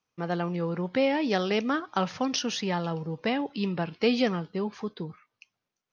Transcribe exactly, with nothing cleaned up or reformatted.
El lema de la Unió Europea i el lema "El Fons Social Europeu inverteix en el teu futur".